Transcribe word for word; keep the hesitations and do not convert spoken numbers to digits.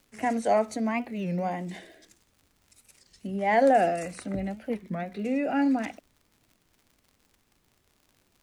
Comes after my green one. Yellow. So I'm going to put my glue on my